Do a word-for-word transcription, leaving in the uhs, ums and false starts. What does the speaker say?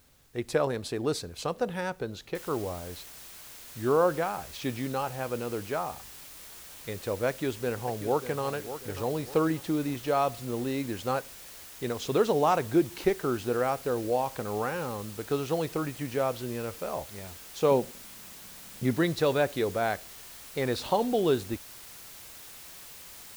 They tell him, say, listen, if something happens kicker-wise, you're our guy. Should you not have another job? And Telvecchio's been at home working on it. There's only thirty-two of these jobs in the league. There's not, you know, so there's a lot of good kickers that are out there walking around because there's only thirty-two jobs in the N F L. Yeah. So you bring Telvecchio back, and as humble as the